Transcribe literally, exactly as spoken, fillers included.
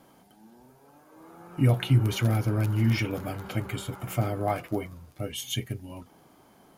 Yockey was rather unusual among thinkers of the far right wing post-Second World War.